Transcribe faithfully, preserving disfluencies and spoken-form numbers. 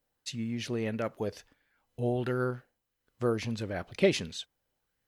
you usually end up with older versions of applications.